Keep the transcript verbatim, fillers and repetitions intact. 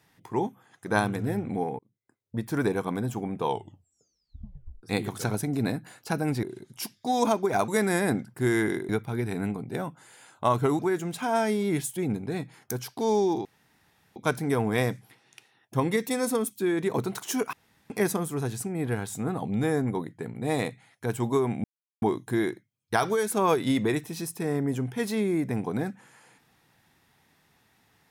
프로 그 다음에는 뭐 밑으로 내려가면은 조금 더 네, 격차가 생기는 차등지. 축구하고 야구에는 그 비급하게 되는 건데요. 어, 결국에 좀 차이일 수도 있는데 그러니까 축구 같은 경우에 경기에 뛰는 선수들이 어떤 특출의 선수로 사실 승리를 할 수는 없는 거기 때문에 그러니까 조금 뭐 그 야구에서 이 메리트 시스템이 좀 폐지된 거는